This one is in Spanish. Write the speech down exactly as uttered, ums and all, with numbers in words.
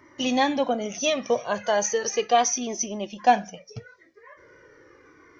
declinando con el tiempo hasta hacerse casi insignificante.